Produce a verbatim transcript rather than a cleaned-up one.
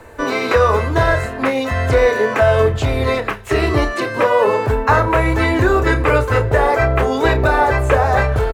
Ее нас метели научили ценить тепло, а мы не любим просто так улыбаться.